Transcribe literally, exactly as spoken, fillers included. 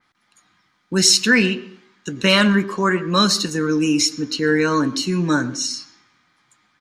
With Street, the band recorded most of the released material in two months.